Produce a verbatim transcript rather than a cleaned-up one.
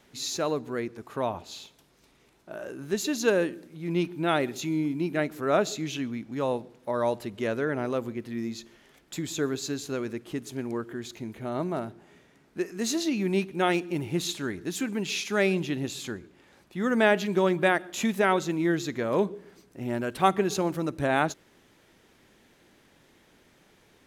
celebrate the cross. Uh, this is a unique night. It's a unique night for us. Usually we, we all are all together, and I love we get to do these two services so that way the Kidsmen workers can come. Uh, th- this is a unique night in history. This would have been strange in history. If you were to imagine going back two thousand years ago and uh, talking to someone from the past,